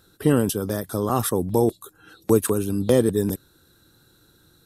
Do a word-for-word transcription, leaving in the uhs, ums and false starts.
appearance of that colossal bulk which was embedded in the